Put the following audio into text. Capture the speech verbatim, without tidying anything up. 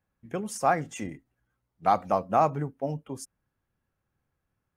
pelo site w w w ponto